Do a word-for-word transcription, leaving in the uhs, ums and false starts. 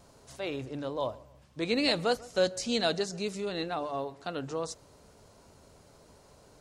faith in the Lord. Beginning at verse thirteen, I'll just give you, and then I'll, I'll kind of draw.